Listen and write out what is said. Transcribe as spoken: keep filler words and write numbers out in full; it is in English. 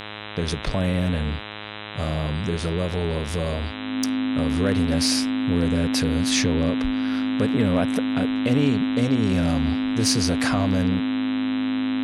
there's a plan, and um, there's a level of uh, of readiness where that to show up. But you know, I th- I, any any um, this is a common